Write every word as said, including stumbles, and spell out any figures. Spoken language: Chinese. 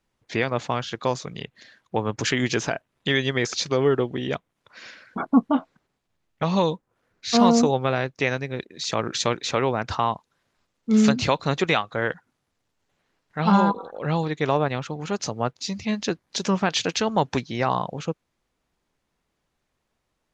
别样的方式告诉你，我们不是预制菜，因为你每次吃的味儿都不一样。然后上次嗯我们来点的那个小肉小小肉丸汤，粉嗯条可能就两根儿。然后，啊，然后我就给老板娘说，我说怎么今天这这顿饭吃的这么不一样啊？我说